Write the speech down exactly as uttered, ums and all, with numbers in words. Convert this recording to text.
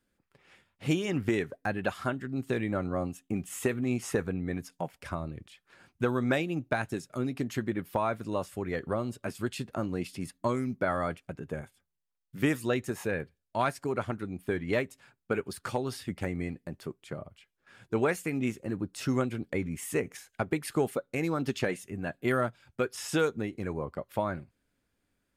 He and Viv added one hundred thirty-nine runs in seventy-seven minutes of carnage. The remaining batters only contributed five of the last forty-eight runs as Richard unleashed his own barrage at the death. Viv later said, "I scored one hundred thirty-eight, but it was Collis who came in and took charge." The West Indies ended with two hundred eighty-six, a big score for anyone to chase in that era, but certainly in a World Cup final.